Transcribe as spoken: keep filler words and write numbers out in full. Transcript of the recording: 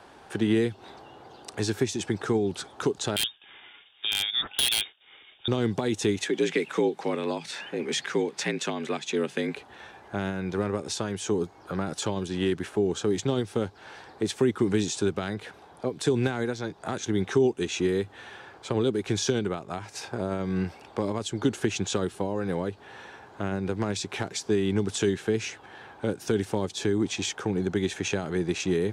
for the year is a fish that's been called cut tail. Known bait eater, it does get caught quite a lot. It was caught ten times last year, I think, and around about the same sort of amount of times the year before. So it's known for its frequent visits to the bank. Up till now, it hasn't actually been caught this year, so I'm a little bit concerned about that. Um, but I've had some good fishing so far anyway, and I've managed to catch the number two fish at thirty-five two, which is currently the biggest fish out of here this year.